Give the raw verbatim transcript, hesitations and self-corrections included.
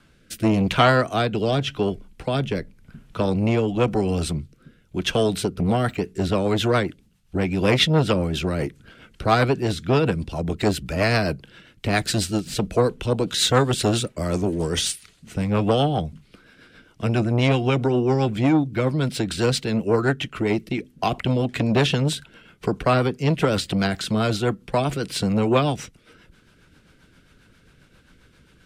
the entire ideological project called neoliberalism, which holds that the market is always right, regulation is always right, private is good and public is bad, taxes that support public services are the worst thing of all. Under the neoliberal worldview, governments exist in order to create the optimal conditions for private interests to maximize their profits and their wealth.